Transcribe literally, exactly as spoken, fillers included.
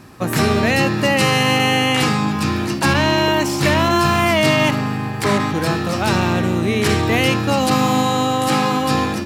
忘れて明日へ僕らと歩いていこう